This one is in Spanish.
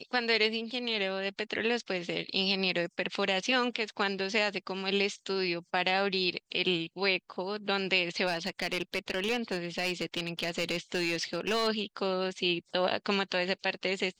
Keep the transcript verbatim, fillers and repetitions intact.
Cuando eres ingeniero de petróleos, puedes ser ingeniero de perforación, que es cuando se hace como el estudio para abrir el hueco donde se va a sacar el petróleo. Entonces ahí se tienen que hacer estudios geológicos y toda, como toda esa parte de ese